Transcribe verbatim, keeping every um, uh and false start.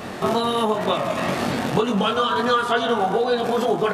Allahu Akbar. Boleh banyak dengar saya tu. Orang yang kosong.